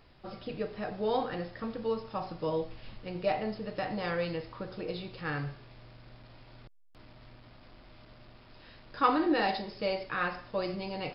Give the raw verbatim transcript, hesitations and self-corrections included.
to keep your pet warm and as comfortable as possible, and get them to the veterinarian as quickly as you can. Common emergencies as poisoning and